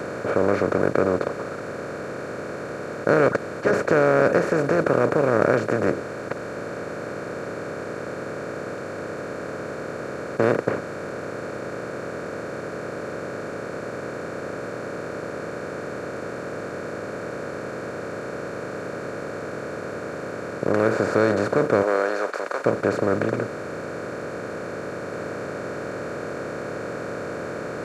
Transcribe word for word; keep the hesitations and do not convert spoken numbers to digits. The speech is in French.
Enfin, moi, j'en connais pas d'autres. Alors, qu'est-ce qu'un S S D par rapport à un H D D? hmm. Ouais, c'est ça. Ils disent quoi par... Euh, ils entendent quoi par pièce mobile?